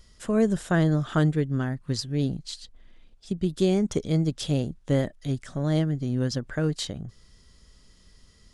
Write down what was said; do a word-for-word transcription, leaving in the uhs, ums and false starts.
Before the final hundred mark was reached, he began to indicate that a calamity was approaching.